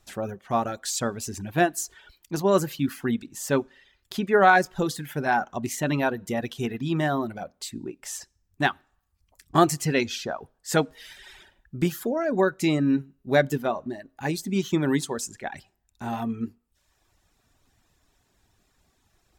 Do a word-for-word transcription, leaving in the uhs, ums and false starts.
for other products, services, and events, as well as a few freebies. So keep your eyes posted for that. I'll be sending out a dedicated email in about two weeks. Now, on to today's show. So before I worked in web development, I used to be a human resources guy. Um,